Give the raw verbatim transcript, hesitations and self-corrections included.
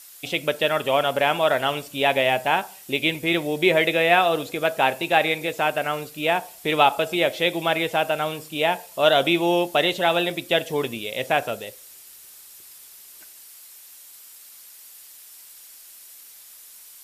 अभिषेक बच्चन और John Abraham और announce किया गया था, लेकिन फिर वो भी हट गया और उसके बाद कार्तिक आर्यन के साथ अनाउंस किया, फिर वापस ही अक्षय कुमार के साथ अनाउंस किया और अभी वो परेश रावल ने पिक्चर छोड़ दी है, ऐसा सब है।